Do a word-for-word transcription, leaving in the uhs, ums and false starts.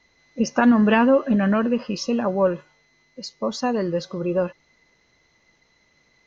Está nombrado en honor de Gisela Wolf, esposa del descubridor.